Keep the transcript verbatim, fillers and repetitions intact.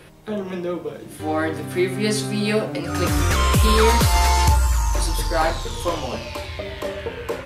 for the previous video and click here to subscribe for more.